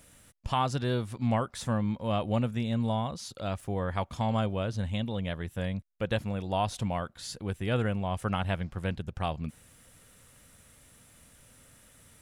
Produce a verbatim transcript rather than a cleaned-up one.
positive marks from uh, one of the in-laws uh, for how calm I was in handling everything, but definitely lost marks with the other in-law for not having prevented the problem.